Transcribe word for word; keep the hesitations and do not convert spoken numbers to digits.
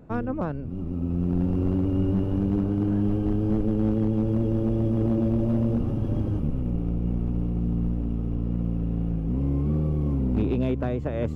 Ah naman. Iingay tayo sa S